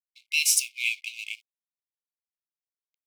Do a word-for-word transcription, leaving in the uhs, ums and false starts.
best of my ability.